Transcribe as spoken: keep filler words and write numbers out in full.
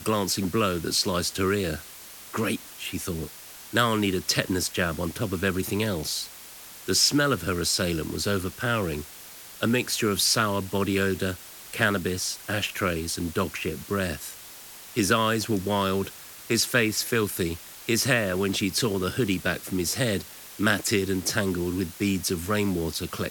glancing blow that sliced her ear. Great, she thought. Now I'll need a tetanus jab on top of everything else. The smell of her assailant was overpowering, a mixture of sour body odour, cannabis, ashtrays and dogshit breath. His eyes were wild, his face filthy, his hair, when she tore the hoodie back from his head, matted and tangled with beads of rainwater collected